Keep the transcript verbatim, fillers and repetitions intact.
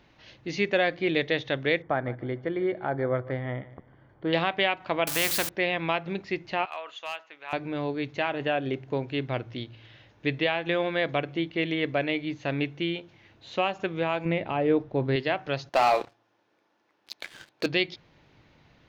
इसी तरह की लेटेस्ट अपडेट पाने के लिए चलिए आगे बढ़ते हैं। तो यहाँ पे आप खबर देख सकते हैं, माध्यमिक शिक्षा और स्वास्थ्य विभाग में होगी चार हज़ार लिपिकों की भर्ती। विद्यालयों में भर्ती के लिए बनेगी समिति, स्वास्थ्य विभाग ने आयोग को भेजा प्रस्ताव। तो देखिए